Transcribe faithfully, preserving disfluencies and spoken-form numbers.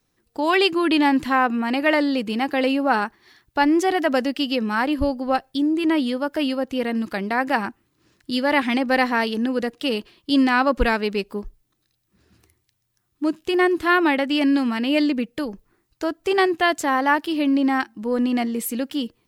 ಕೋಳಿಗೂಡಿನಂಥ ಮನೆಗಳಲ್ಲಿ ದಿನ ಕಳೆಯುವ, ಪಂಜರದ ಬದುಕಿಗೆ ಮಾರಿ ಹೋಗುವ ಇಂದಿನ ಯುವಕ ಯುವತಿಯರನ್ನು ಕಂಡಾಗ ಇವರ ಹಣೆಬರಹ ಎನ್ನುವುದಕ್ಕೆ ಇನ್ನಾವ ಪುರಾವೆ ಬೇಕು? ಮುತ್ತಿನಂಥ ಮಡದಿಯನ್ನು ಮನೆಯಲ್ಲಿ ಬಿಟ್ಟು ತೊತ್ತಿನಂಥ ಚಾಲಾಕಿ ಹೆಣ್ಣಿನ ಬೋನಿನಲ್ಲಿ ಸಿಲುಕಿ